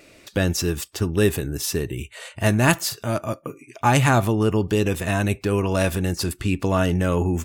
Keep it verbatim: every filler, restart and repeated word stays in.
expensive to live in the city. And that's, uh, I have a little bit of anecdotal evidence of people I know who've